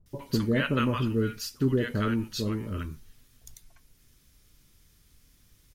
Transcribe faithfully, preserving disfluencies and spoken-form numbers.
Ob du Gärtner machen willst, tu dir keinen Zwang an.